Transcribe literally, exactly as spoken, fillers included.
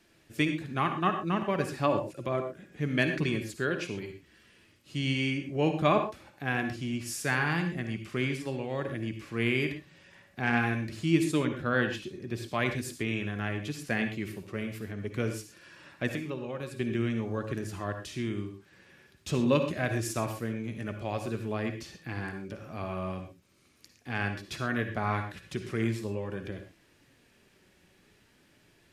think not, not, not about his health, about him mentally and spiritually. He woke up and he sang and he praised the Lord and he prayed, and he is so encouraged despite his pain. And I just thank you for praying for him, because I think the Lord has been doing a work in his heart too, to look at his suffering in a positive light and uh, and turn it back to praise the Lord and to